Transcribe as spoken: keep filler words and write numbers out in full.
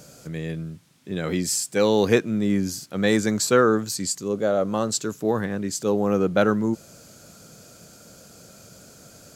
I mean, you know, he's still hitting these amazing serves. He's still got a monster forehand. He's still one of the better moves.